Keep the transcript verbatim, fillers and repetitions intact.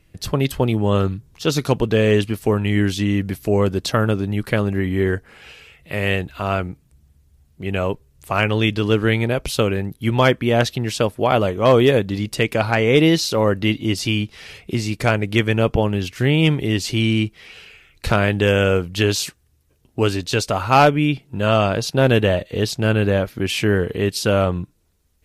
twenty twenty-one, just a couple days before New Year's Eve, before the turn of the new calendar year, and I'm, you know, finally delivering an episode. And you might be asking yourself why, like, oh yeah, did he take a hiatus, or did is he is he kind of giving up on his dream? Is he kind of just, was it just a hobby? Nah, it's none of that. It's none of that for sure. It's um